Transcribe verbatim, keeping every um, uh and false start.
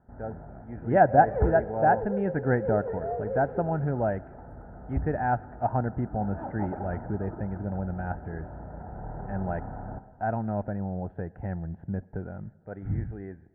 does usually. Yeah, that see, that well. that to me is a great dark horse. Like that's someone who like you could ask a hundred people on the street like who they think is going to win the Masters, and like I don't know if anyone will say Cameron Smith to them. But he usually is